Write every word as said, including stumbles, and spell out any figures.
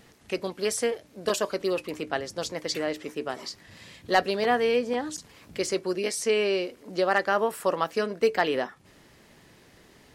que cumpliese dos objetivos principales, dos necesidades principales. La primera de ellas, que se pudiese llevar a cabo formación de calidad.